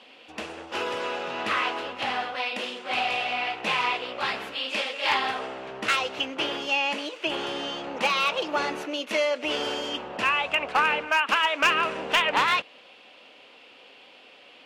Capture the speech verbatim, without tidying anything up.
Wants me to be. I can climb a high mountain. I